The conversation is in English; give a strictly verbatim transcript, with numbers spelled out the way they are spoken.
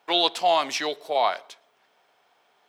all the times you're quiet.